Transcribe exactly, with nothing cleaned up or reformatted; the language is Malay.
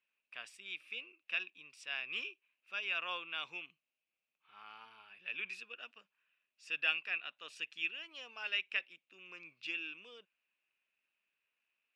kasifin kal insani fayarawnahum. Ha, lalu disebut apa? Sedangkan atau sekiranya malaikat itu menjelma